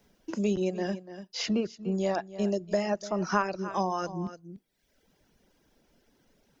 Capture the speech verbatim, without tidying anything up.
Iikwiene sliepten hja yn it bêd fan harren âlden.